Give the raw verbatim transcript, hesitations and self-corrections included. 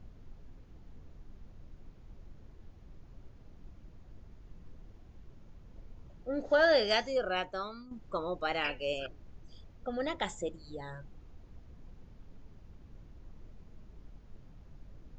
Un juego de gato y ratón como para que... Como una cacería.